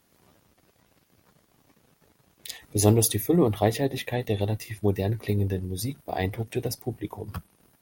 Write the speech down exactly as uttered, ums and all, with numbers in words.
Besonders die Fülle und Reichhaltigkeit der relativ modern klingenden Musik beeindruckte das Publikum.